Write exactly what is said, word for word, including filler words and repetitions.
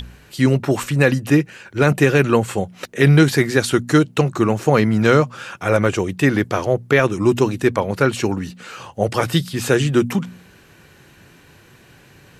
qui ont pour finalité l'intérêt de l'enfant. Elles ne s'exercent que tant que l'enfant est mineur. À la majorité, les parents perdent l'autorité parentale sur lui. En pratique, il s'agit de toute